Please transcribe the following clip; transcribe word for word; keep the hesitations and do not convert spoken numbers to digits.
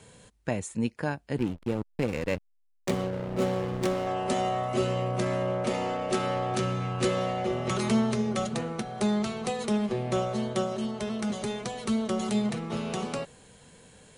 pesnika Rige opere.